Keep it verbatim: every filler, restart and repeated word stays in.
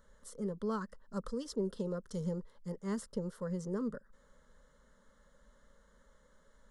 In a block, a policeman came up to him and asked him for his number.